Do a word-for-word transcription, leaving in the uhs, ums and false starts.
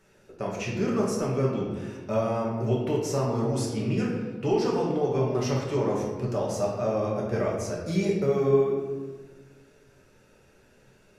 Там в две тысячи четырнадцатом году э, вот тот самый «Русский мир» тоже во многом на шахтеров пытался э, опираться. И э,